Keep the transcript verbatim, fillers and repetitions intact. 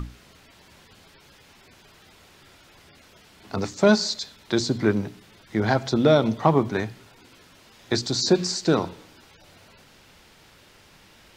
And the first discipline you have to learn probably is to sit still.